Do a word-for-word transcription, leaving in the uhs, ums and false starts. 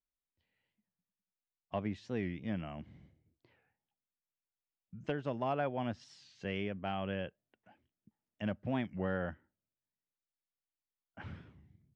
Obviously, you know, there's a lot I want to say about it, and a point where